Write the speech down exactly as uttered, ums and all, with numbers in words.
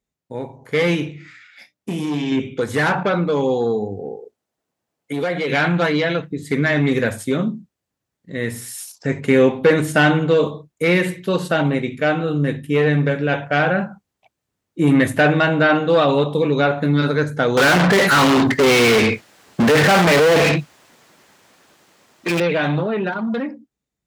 Ok. Y pues ya cuando iba llegando ahí a la oficina de migración, eh, se quedó pensando, estos americanos me quieren ver la cara y me están mandando a otro lugar que no es restaurante, aunque déjame ver, ¿le ganó el hambre?